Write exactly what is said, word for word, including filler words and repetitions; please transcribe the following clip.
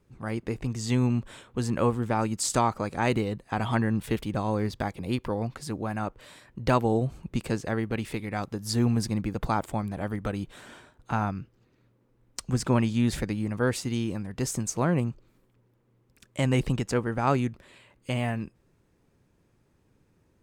right? They think Zoom was an overvalued stock like I did at one hundred fifty dollars back in April because it went up double because everybody figured out that Zoom was going to be the platform that everybody um, was going to use for the university and their distance learning. And they think it's overvalued. And